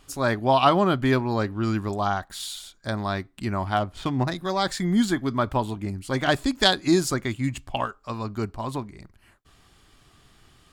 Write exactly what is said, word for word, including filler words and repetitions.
it's like, well, I want to be able to like really relax and like, you know, have some like relaxing music with my puzzle games. Like, I think that is like a huge part of a good puzzle game.